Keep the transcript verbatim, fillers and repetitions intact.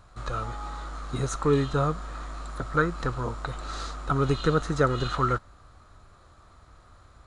দিতে হবে, ইয়েস করে দিতে হবে, অ্যাপ্লাই, তারপর ওকে। আমরা দেখতে পাচ্ছি যে আমাদের ফোল্ডার